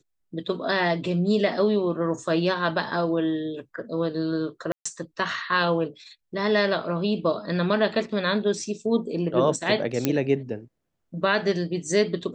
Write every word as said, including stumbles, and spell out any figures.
بتبقى جميلة قوي، والرفيعة بقى وال... والكراست بتاعها وال... لا لا لا، رهيبة. أنا مرة أكلت من عنده سي فود اللي اه، بيبقى بتبقى ساعات جميلة جدا. بعد البيتزات بتبقى